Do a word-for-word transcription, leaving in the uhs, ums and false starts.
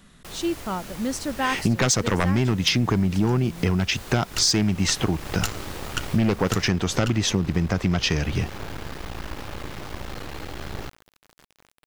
In casa trova meno di cinque milioni e una città semidistrutta. millequattrocento stabili sono diventati macerie.